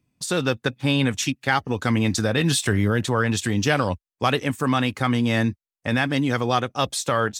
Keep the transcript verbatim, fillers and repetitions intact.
also the, the pain of cheap capital coming into that industry or into our industry in general, a lot of infra money coming in. And that meant you have a lot of upstarts